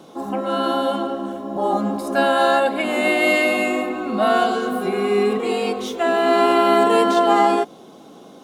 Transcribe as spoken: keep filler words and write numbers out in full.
Und der Himmel für ich schnell,